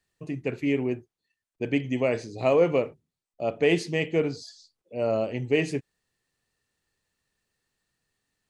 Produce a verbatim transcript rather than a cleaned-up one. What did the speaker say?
interfere with the big devices. However, uh, pacemakers, uh, invasive